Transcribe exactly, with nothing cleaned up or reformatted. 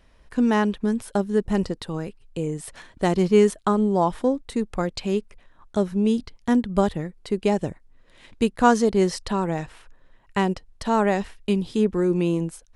commandments of the Pentateuch is that it is unlawful to partake of meat and butter together, because it is taref, and taref in Hebrew means